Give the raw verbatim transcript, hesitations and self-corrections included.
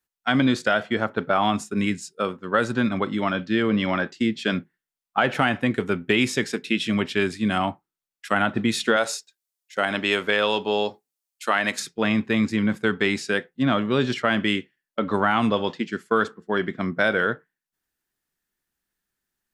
I'm a new staff. You have to balance the needs of the resident and what you want to do and you want to teach. And I try and think of the basics of teaching, which is, you know, try not to be stressed, trying to be available, try and explain things, even if they're basic, you know, really just try and be a ground level teacher first before you become better.